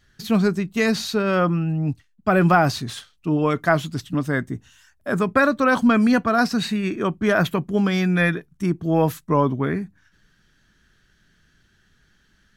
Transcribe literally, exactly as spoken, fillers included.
σκηνοθετικές ε, παρεμβάσεις του εκάστοτε σκηνοθέτη. Εδώ πέρα τώρα έχουμε μία παράσταση η οποία, ας το πούμε, είναι τύπου off-Broadway.